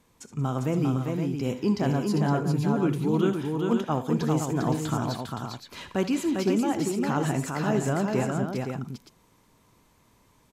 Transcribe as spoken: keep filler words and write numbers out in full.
Marvelli, Marvelli, der international bejubelt wurde und auch in Dresden auftrat. Bei diesem Thema ist Karl-Heinz Kaiser, der, der